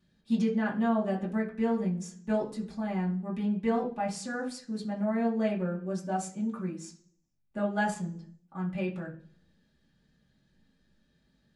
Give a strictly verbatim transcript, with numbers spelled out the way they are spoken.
He did not know that the brick buildings, built to plan, were being built by serfs whose manorial labor was thus increased, though lessened, on paper.